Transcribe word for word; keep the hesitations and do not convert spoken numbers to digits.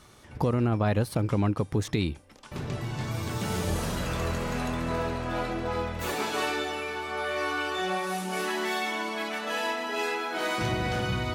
Corona virus संक्रमणको पुष्टि।